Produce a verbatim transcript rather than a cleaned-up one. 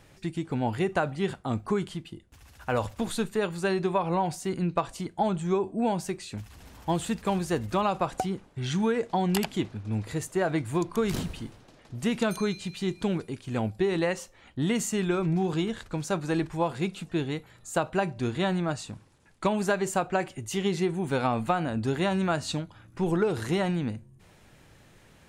expliquer comment rétablir un coéquipier. Alors pour ce faire, vous allez devoir lancer une partie en duo ou en section. Ensuite, quand vous êtes dans la partie, jouez en équipe, donc restez avec vos coéquipiers. Dès qu'un coéquipier tombe et qu'il est en P L S, laissez-le mourir, comme ça vous allez pouvoir récupérer sa plaque de réanimation. Quand vous avez sa plaque, dirigez-vous vers un van de réanimation pour le réanimer.